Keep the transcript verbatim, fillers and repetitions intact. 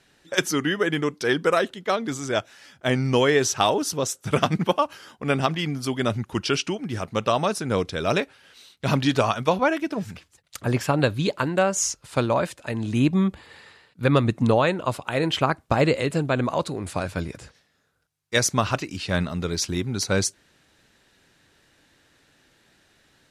Also rüber in den Hotelbereich gegangen. Das ist ja ein neues Haus, was dran war. Und dann haben die in den sogenannten Kutscherstuben, die hatten wir damals in der Hotelhalle, da haben die da einfach weiter getrunken. Alexander, wie anders verläuft ein Leben, wenn man mit neun auf einen Schlag beide Eltern bei einem Autounfall verliert? Erstmal hatte ich ja ein anderes Leben. Das heißt,